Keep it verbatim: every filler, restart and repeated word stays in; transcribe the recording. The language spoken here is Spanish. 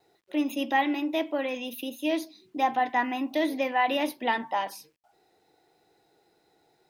principalmente por edificios de apartamentos de varias plantas.